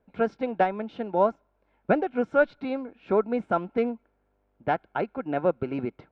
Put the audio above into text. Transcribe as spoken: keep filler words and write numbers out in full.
interesting dimension was when that research team showed me something that I could never believe it.